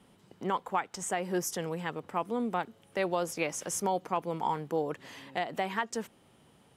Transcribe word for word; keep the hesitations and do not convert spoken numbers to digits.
not quite to say, Houston, we have a problem, but there was, yes, a small problem on board. Uh, they had to